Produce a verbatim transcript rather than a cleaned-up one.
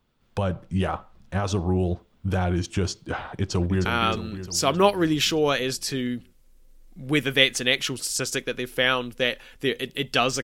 But yeah, as a rule, that is just, it's a weird... Um, weird so I'm not really sure as to whether that's an actual statistic that they've found that there, it, it does